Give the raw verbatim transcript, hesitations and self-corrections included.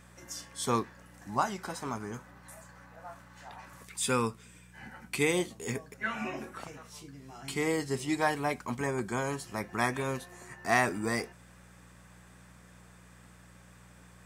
So why you cussing my video? So kids, if, kids, if you guys like I'm playing with guns, like black guns, add red.